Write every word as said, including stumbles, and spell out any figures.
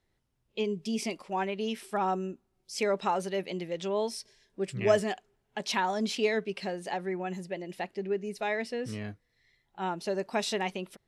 in decent quantity from seropositive individuals, which yeah. wasn't a challenge here because everyone has been infected with these viruses. Yeah. Um, so the question, I think, for